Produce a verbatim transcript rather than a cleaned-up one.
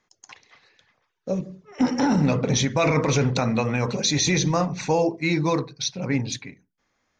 El, el principal representant del neoclassicisme fou Ígor Stravinski.